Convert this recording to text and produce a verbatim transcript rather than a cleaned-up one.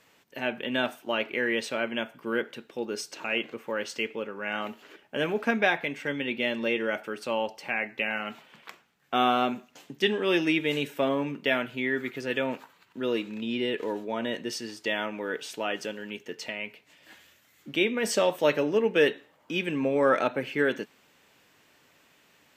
have enough like area so I have enough grip to pull this tight before I staple it around. And then we'll come back and trim it again later after it's all tagged down. Um, didn't really leave any foam down here because I don't really need it or want it. This is down where it slides underneath the tank. Gave myself like a little bit even more up here at the